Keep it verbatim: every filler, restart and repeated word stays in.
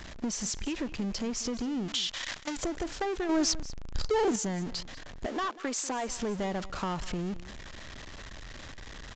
Missus Peterkin tasted each, and said the flavor was pleasant, but not precisely that of coffee.